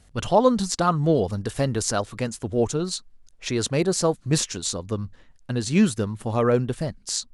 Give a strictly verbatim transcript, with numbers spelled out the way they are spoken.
But Holland has done more than defend herself against the waters. She has made herself mistress of them and has used them for her own defence.